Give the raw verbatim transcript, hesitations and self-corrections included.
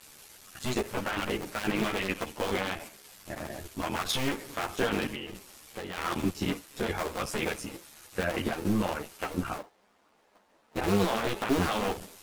主席傅大利帶領我哋讀過嘅誒羅馬書八章裏面第廿五節最後嗰四個字就係、是、忍耐等候。忍耐等候